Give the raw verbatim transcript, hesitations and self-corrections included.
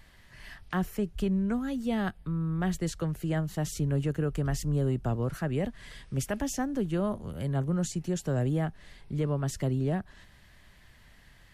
hace que no haya más desconfianza, sino yo creo que más miedo y pavor, Javier. Me está pasando, yo en algunos sitios todavía llevo mascarilla.